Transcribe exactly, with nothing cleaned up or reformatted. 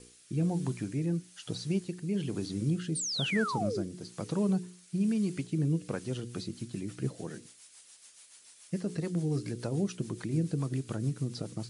Я мог быть уверен, что Светик, вежливо извинившись, сошлется на занятость патрона и не менее пяти минут продержит посетителей в прихожей. Это требовалось для того, чтобы клиенты могли проникнуться от нас